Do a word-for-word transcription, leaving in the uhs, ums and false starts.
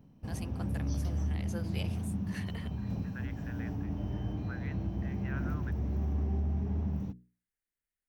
nos encontremos en uno de esos viajes. Estaría excelente. Muy bien, eh, ya luego me...